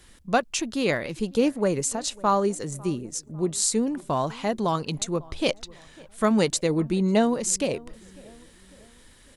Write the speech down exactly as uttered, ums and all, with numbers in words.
But Tregear, if he gave way to such follies as these, would soon fall headlong into a pit from which there would be no escape.